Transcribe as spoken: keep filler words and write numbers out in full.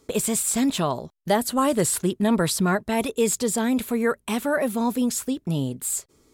is essential. That's why the Sleep Number Smart Bed is designed for your ever-evolving sleep needs.